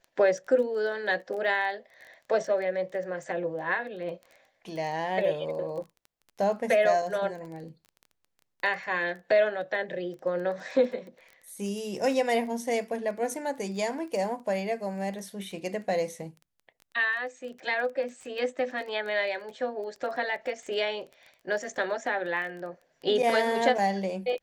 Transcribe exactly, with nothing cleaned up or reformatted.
pues crudo, natural, pues obviamente es más saludable. Pero, Claro. Todo pero pescado así no, normal. ajá, pero no tan rico, ¿no? Sí. Oye, María José, pues la próxima te llamo y quedamos para ir a comer sushi. ¿Qué te parece? Ah, sí, claro que sí, Estefanía, me daría mucho gusto, ojalá que sí, ahí nos estamos hablando. Y pues Ya, muchas vale.